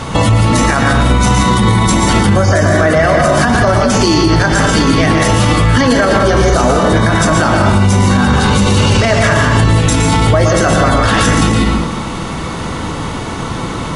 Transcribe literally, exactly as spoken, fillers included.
ครับพอใส่ลงไปแล้วขั้นตอนที่สี่นะครับขั้นสี่เนี่ยให้เราเตรียมเสานะครับสำหรับแม่พันธุ์ไว้สำหรับวางไข่